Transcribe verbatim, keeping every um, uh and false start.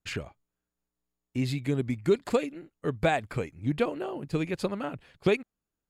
Shaw. Is he going to be good Clayton or bad Clayton? You don't know until he gets on the mound. Clayton